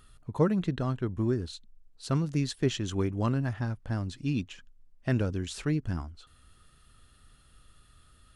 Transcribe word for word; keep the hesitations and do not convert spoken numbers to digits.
According to Doctor Buist, some of these fishes weighed one and a half pounds each, and others three pounds.